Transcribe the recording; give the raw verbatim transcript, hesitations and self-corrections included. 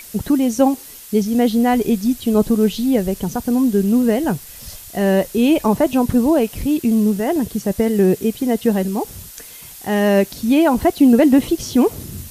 Donc tous les ans, les Imaginales éditent une anthologie avec un certain nombre de nouvelles. Euh, et en fait, Jean Pruvot a écrit une nouvelle qui s'appelle euh, Épier naturellement, euh, qui est en fait une nouvelle de fiction,